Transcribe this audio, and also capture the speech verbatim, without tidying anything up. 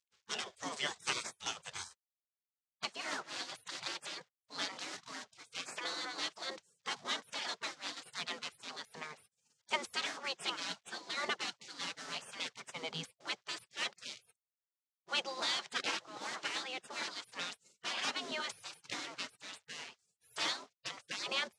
You prove your past purpose. If you're a real estate agent, lender, or professional in Lakeland that wants to help our real estate investor listeners, consider reaching out to learn about collaboration opportunities with this podcast. We'd love to add more value to our listeners by having you assist our investors buy, sell, and finance